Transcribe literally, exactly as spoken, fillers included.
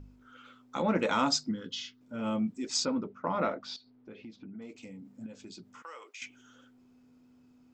I wanted to ask Mitch um, if some of the products that he's been making and if his approach